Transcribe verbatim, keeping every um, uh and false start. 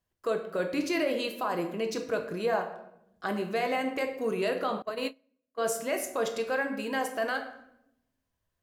कटकटीची रे ही फारीकणेची प्रक्रिया, आनी वेल्यान ते कुरियर कंपनीन कसलेंच स्पश्टीकरण दिनासतना